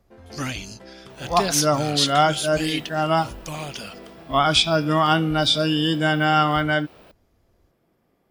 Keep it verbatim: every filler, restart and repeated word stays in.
brain. وحده لا شريك له وأشهد أن سيدنا ونبينا